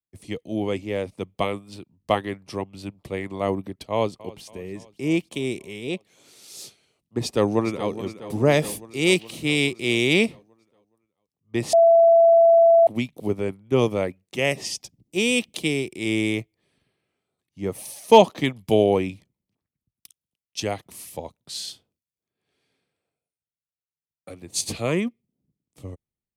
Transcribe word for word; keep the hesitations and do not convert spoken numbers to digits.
if you overhear the band's banging drums and playing loud guitars upstairs, aka Mister Running Out of Breath, aka Miss Week with another guest, aka your fucking boy, Jack Fox. And it's time for